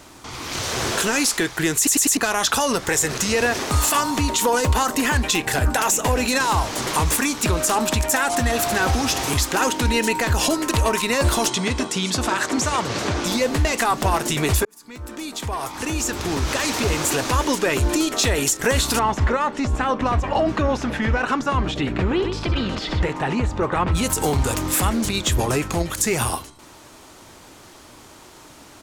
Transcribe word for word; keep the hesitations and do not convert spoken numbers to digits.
Kreisgöckli und Sissi Garage Koller präsentieren Fun Beach Volley Party Handschicken, das Original. Am Freitag und Samstag, zehnten und elften August, ist das Blausch-Turnier mit gegen hundert originell kostümierten Teams auf echtem Sand. Die Mega-Party mit fünfzig Meter Beachbad, Riesenpool, Geifi-Inseln, Bubble Bay, D Js, Restaurants, gratis Zeltplatz und grossem Feuerwerk am Samstag. Reach the Beach. Detailliertes Programm jetzt unter fun beach volley punkt c h.